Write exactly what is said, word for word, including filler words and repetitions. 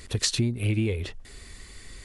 sixteen eighty-eight.